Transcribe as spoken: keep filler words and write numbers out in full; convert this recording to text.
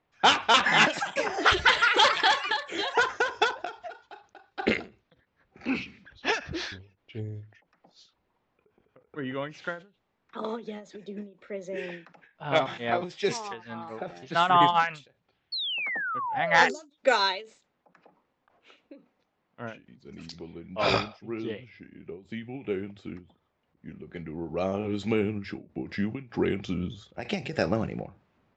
Were you going, Scratch? Oh yes, we do need prison. Oh yeah, I was just prison. Oh, He's not on. Hang on. I love you guys. All right. She's an evil and dangerous. Oh, she does evil dances. You look into her eyes, man. She'll put you in trances. I can't get that low anymore.